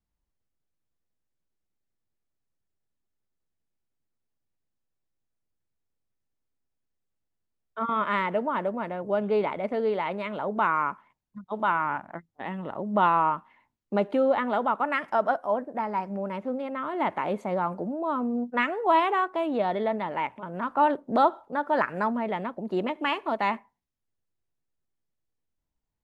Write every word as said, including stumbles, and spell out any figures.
Ờ, à đúng rồi đúng rồi, rồi quên ghi lại, để thơ ghi lại nha. Ăn lẩu bò, ăn lẩu bò, rồi ăn lẩu bò. Mà chưa ăn lẩu bò có nắng ở, ở, ở Đà Lạt mùa này, Thương nghe nói là tại Sài Gòn cũng um, nắng quá đó, cái giờ đi lên Đà Lạt là nó có bớt, nó có lạnh không hay là nó cũng chỉ mát mát thôi ta?